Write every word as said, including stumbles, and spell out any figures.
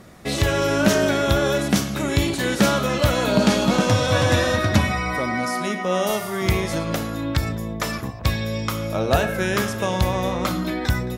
Just creatures of love. From the sleep of reason, a life is born.